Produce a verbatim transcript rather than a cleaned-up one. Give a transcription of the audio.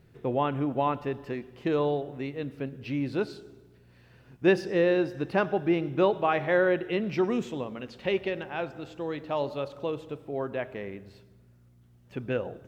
the one who wanted to kill the infant Jesus. This is the temple being built by Herod in Jerusalem, and it's taken, as the story tells us, close to four decades to build.